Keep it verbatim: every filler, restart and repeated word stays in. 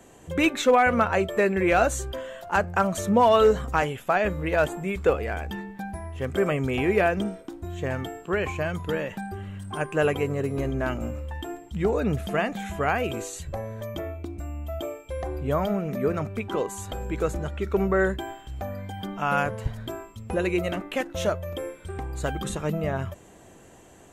Big shawarma ay ten reals at ang small ay five reals dito. Yan. Syempre may mayo yan. Syempre, syempre. At lalagyan niya rin yan ng yun, french fries. Yun, yun ang pickles. Pickles na cucumber. At lalagyan niya ng ketchup. Sabi ko sa kanya,